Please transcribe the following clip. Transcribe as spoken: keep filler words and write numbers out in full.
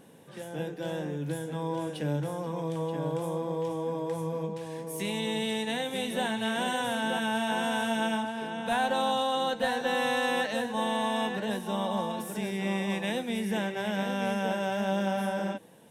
به قلب نوکران سینه میزنم، برا دل امام رضا سینه میزنم.